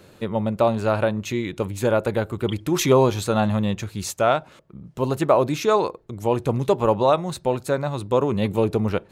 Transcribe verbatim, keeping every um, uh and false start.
momentálne v zahraničí to vyzerá tak, ako keby tušil, že sa na ňo niečo chystá. Podľa teba odišiel kvôli tomuto problému z policajného zboru? Nie kvôli tomu, že